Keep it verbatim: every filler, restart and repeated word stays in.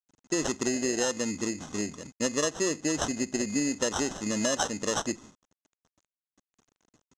Тоже провели рядом друг с другом. Над рекой площади перед ними торжественно маршем прошли